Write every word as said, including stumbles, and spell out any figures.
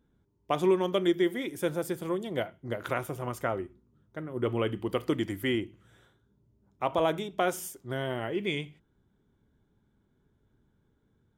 Pas lu nonton di T V, sensasi serunya nggak nggak kerasa sama sekali. Kan udah mulai diputar tuh di T V. Apalagi pas, nah ini